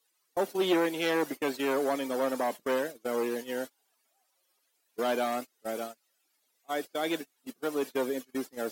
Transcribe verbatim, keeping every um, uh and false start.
Hopefully you're in here because you're wanting to learn about prayer. Is that why you're in here? Right on, right on. All right, so I get the privilege of introducing our